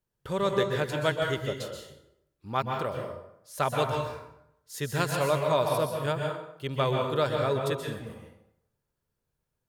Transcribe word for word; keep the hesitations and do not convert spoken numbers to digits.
କଠୋର ଦେଖାଯିବା ଠିକ୍ ଅଛି, ମାତ୍ର, ସାବଧାନ, ସିଧାସଳଖ ଅସଭ୍ୟ କିମ୍ବା ଉଗ୍ର ହେବା ଉଚିତ ନୁହେଁ ।